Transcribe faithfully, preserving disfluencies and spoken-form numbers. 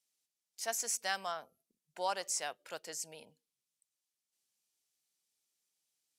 Ця система бореться проти змін.